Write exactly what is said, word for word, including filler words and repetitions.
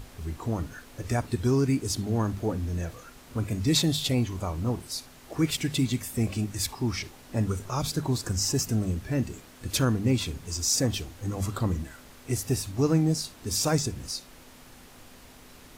every corner. Adaptability is more important than ever. When conditions change without notice, quick strategic thinking is crucial. And with obstacles consistently impending, determination is essential in overcoming them. It's this willingness, decisiveness,